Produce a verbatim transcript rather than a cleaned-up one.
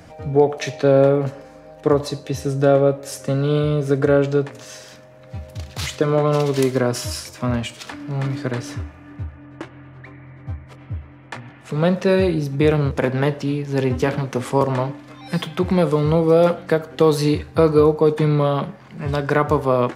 блокчета, процепи създават, стени заграждат. Ще мога много да играя с това нещо. Много ми хареса. В момента избирам предмети заради тяхната форма. Ето тук ме вълнува как този ъгъл, който има една грапава